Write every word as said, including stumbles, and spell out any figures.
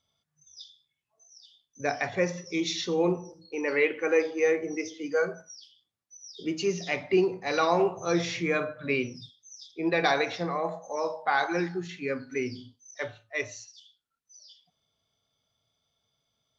The F S is shown in a red color here in this figure, which is acting along a shear plane in the direction of or parallel to shear plane F S.